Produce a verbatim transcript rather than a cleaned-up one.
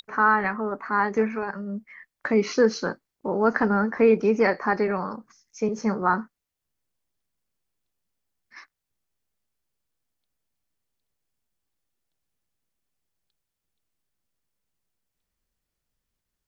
他，然后他就说嗯可以试试，我我可能可以理解他这种心情吧。